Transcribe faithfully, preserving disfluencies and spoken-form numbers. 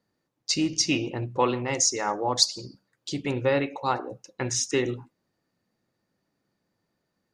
Chi-Chi and Polynesia watched him, keeping very quiet and still.